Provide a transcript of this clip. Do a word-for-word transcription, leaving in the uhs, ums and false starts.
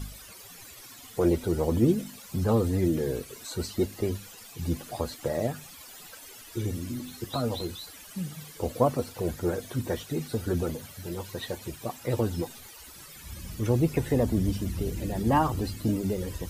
On est aujourd'hui dans une société dite prospère et c'est pas heureuse. Mmh. Pourquoi? Parce qu'on peut tout acheter sauf le bonheur. Le bonheur ne s'achète pas, heureusement. Aujourd'hui, que fait la publicité? Elle a l'art de stimuler l'incertitude.